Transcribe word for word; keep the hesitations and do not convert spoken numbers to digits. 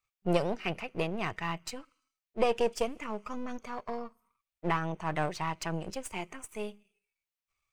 Những hành khách đến nhà ga trước, để kịp chuyến tàu không mang theo ô, đang thò đầu ra trong những chiếc xe taxi.